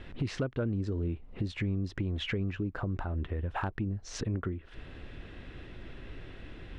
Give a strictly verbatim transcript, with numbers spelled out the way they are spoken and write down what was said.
He slept uneasily, his dreams being strangely compounded of happiness and grief.